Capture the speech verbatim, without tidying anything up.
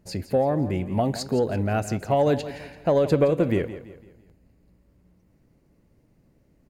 Forum, the Munk School, and Massey College. Hello to both of you.